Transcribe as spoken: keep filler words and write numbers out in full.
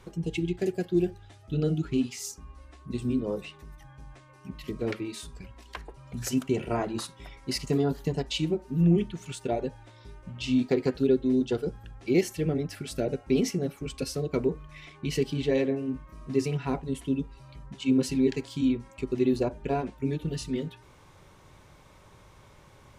a tentativa de caricatura do Nando Reis, em dois mil e nove. Muito legal ver isso, cara. Desenterrar isso. Isso aqui também é uma tentativa muito frustrada de caricatura do Djavan. Extremamente frustrada. Pense na frustração do caboclo. Isso aqui já era um desenho rápido, um estudo de uma silhueta que, que eu poderia usar para o Milton Nascimento.